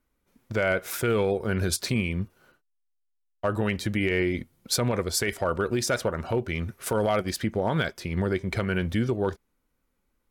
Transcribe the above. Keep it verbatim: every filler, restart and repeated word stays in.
that Phil and his team are going to be a somewhat of a safe harbor. At least that's what I'm hoping for a lot of these people on that team, where they can come in and do the work